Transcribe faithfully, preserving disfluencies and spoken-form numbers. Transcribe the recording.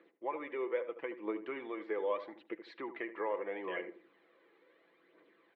What do we do about the people who do lose their licence but still keep driving anyway? Yeah.